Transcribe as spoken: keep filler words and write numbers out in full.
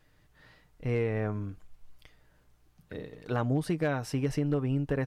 Eh, eh, la música sigue siendo bien interesante.